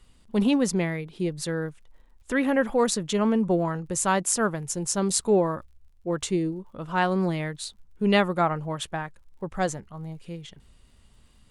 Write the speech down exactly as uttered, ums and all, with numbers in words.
When he was married, he observed, three hundred horse of gentlemen born, besides servants, and some score or two of Highland lairds, who never got on horseback, were present on the occasion.